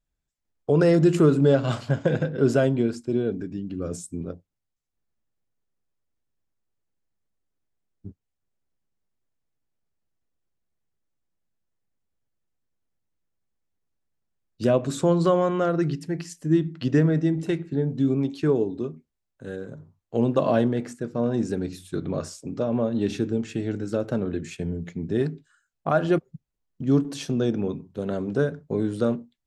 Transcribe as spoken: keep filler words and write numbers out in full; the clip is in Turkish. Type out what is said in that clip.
Onu evde çözmeye özen gösteriyorum dediğin gibi aslında. Ya bu son zamanlarda gitmek isteyip gidemediğim tek film Dune iki oldu. Ee, Onu da IMAX'te falan izlemek istiyordum aslında ama yaşadığım şehirde zaten öyle bir şey mümkün değil. Ayrıca yurt dışındaydım o dönemde. O yüzden